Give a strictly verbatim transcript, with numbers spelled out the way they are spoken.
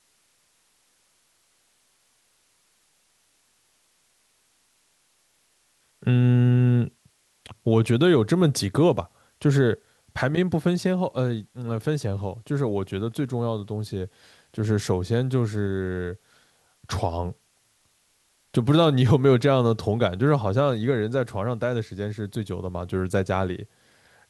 嗯，我觉得有这么几个吧，就是排名不分先后，呃，嗯，分先后，就是我觉得最重要的东西，就是首先就是床，就不知道你有没有这样的同感，就是好像一个人在床上待的时间是最久的嘛，就是在家里，